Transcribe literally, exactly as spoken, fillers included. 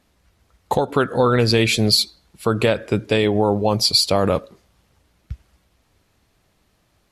Corporate organizations forget that they were once a startup.